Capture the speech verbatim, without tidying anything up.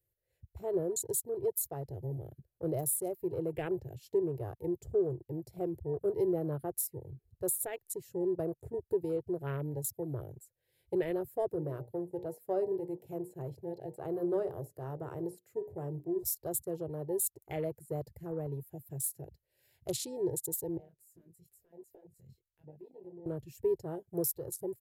Penance ist nun ihr zweiter Roman und er ist sehr viel eleganter, stimmiger im Ton, im Tempo und in der Narration. Das zeigt sich schon beim klug gewählten Rahmen des Romans. In einer Vorbemerkung wird das Folgende gekennzeichnet als eine Neuausgabe eines True-Crime-Buchs, das der Journalist Alec Z. Carelli verfasst hat. Erschienen ist es im März zweitausendzweiundzwanzig, aber wenige Monate später musste es vom